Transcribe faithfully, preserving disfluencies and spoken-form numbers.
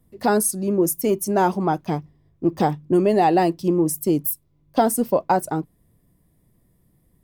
Kansụl Imo Steeti na-ahụ maka nka na omenala nke Imo State, Council for Arts and